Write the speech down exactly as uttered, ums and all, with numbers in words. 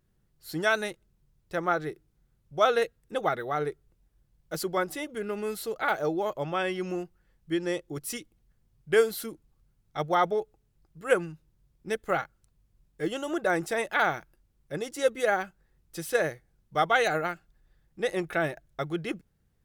Sunyane, Tɛmade, Bɔle ne Wareware. Asubɔnten binom nso a ɛwɔ ɔman yi mu bi ne Oti, Densu, Aboabo, Berem ne Pra. Eyinom da nkyɛn a anigyebea te sɛ Babayara ne Nkran Agudi